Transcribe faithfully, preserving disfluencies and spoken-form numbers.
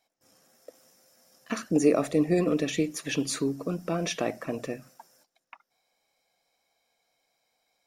Achten Sie auf den Höhenunterschied zwischen Zug- und Bahnsteigkante.